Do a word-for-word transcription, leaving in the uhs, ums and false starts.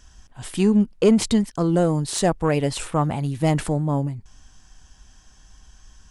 A few instants alone separate us from an eventful moment.